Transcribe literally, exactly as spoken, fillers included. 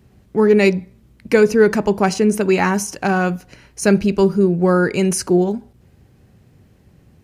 we're going to go through a couple questions that we asked of some people who were in school